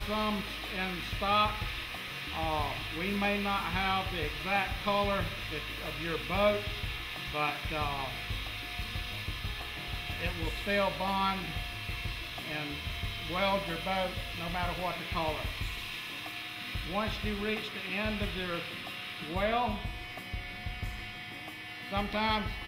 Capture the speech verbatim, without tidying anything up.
some in stock. Uh, we may not have the exact color of your boat, but uh, it will still bond and weld your boat no matter what the color. Once you reach the end of your well, sometimes